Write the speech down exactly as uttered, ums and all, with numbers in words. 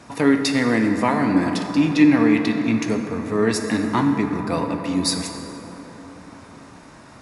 Authoritarian environment degenerated into a perverse and unbiblical abuse of